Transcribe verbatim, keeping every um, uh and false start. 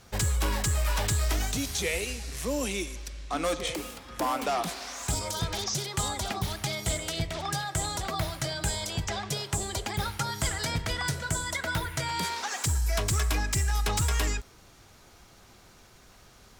DJ Rohit Anuj Banda.